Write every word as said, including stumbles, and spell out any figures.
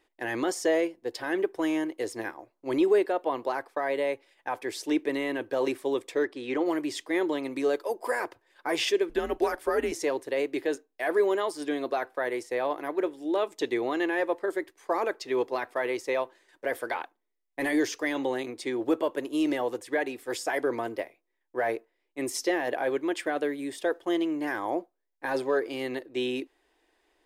And I must say, the time to plan is now. When you wake up on Black Friday after sleeping in a belly full of turkey, you don't want to be scrambling and be like, oh crap, I should have done a Black Friday sale today because everyone else is doing a Black Friday sale and I would have loved to do one and I have a perfect product to do a Black Friday sale, but I forgot. And now you're scrambling to whip up an email that's ready for Cyber Monday, right? Instead, I would much rather you start planning now as we're in the